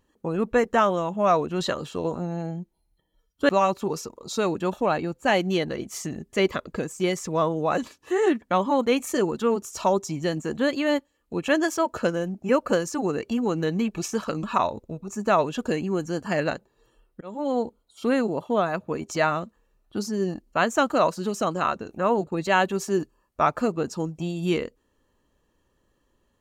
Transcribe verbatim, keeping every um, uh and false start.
我又被当了。后来我就想说嗯不知道要做什么，所以我就后来又再念了一次这一堂课 C S 一百一 然后那一次我就超级认真，就是因为我觉得那时候可能也有可能是我的英文能力不是很好，我不知道，我就可能英文真的太烂，然后所以我后来回家就是反正上课老师就上他的，然后我回家就是把课本从第一页